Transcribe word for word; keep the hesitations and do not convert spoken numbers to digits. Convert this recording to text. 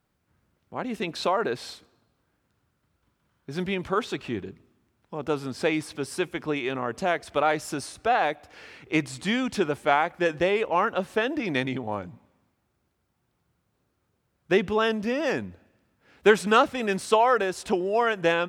Why do you think Sardis isn't being persecuted? Well, it doesn't say specifically in our text, but I suspect it's due to the fact that they aren't offending anyone. They blend in. There's nothing in Sardis to warrant them